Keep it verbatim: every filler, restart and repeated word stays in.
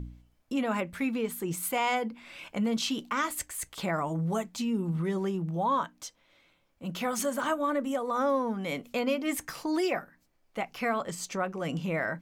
you know, had previously said. And then she asks Carol, what do you really want? And Carol says, I want to be alone. And, and it is clear that Carol is struggling here